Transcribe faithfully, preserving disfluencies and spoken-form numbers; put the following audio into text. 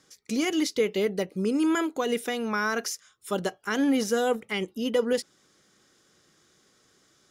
clearly stated that minimum qualifying marks for the unreserved and E W S